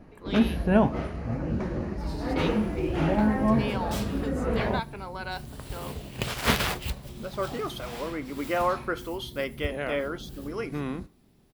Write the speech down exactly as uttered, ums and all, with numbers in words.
No. Shake their tail, because they're not going to let us go. That's our deal, so we, we get our crystals, they get yeah. theirs, and we leave. Mm-hmm.